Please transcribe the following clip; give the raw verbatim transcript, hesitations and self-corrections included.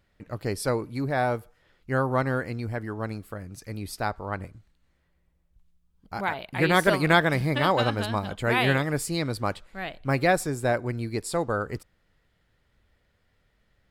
Okay, so you have you're a runner and you have your running friends and you stop running. Right. I, you're, not you gonna, you're not gonna hang out with them as much, right? right? You're not gonna see them as much. Right. My guess is that when you get sober, it's